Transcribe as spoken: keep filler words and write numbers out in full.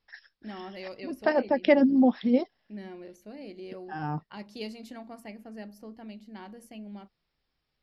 Não, eu eu sou Tá, tá ele. querendo morrer? Não, eu sou ele. Eu Ah, aqui a gente não consegue fazer absolutamente nada sem uma